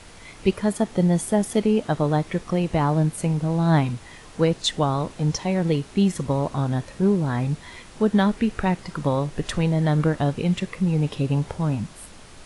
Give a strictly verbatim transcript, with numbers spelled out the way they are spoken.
because of the necessity of electrically balancing the line, which, while entirely feasible on a through line, would not be practicable between a number of intercommunicating points.